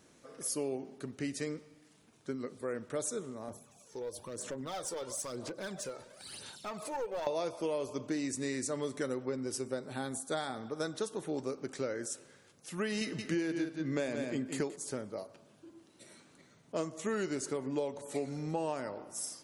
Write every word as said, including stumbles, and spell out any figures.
saw competing, didn't look very impressive, and I thought I was quite strong now, so I decided to enter. And for a while, I thought I was the bee's knees and was going to win this event hands down. But then just before the, the close, three bearded men in kilts turned up and threw this kind of log for miles.